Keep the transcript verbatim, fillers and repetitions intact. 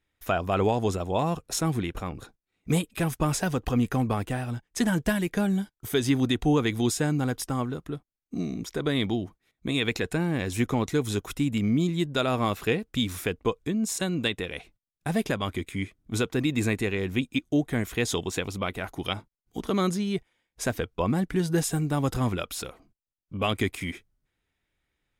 Faire valoir vos avoirs sans vous les prendre. Mais quand vous pensez à votre premier compte bancaire, tu sais, dans le temps à l'école, là, vous faisiez vos dépôts avec vos scènes dans la petite enveloppe. Là. Hum, c'était bien beau. Mais avec le temps, ce vieux compte-là vous a coûté des milliers de dollars en frais, puis vous ne faites pas une scène d'intérêt. Avec la Banque Q, vous obtenez des intérêts élevés et aucun frais sur vos services bancaires courants. Autrement dit, ça fait pas mal plus de scènes dans votre enveloppe, ça. Banque Q.